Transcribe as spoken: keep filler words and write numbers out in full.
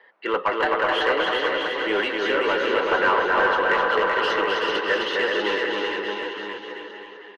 I l'apartat tercer prioritza la via penal als drets de possible assistència de ningú.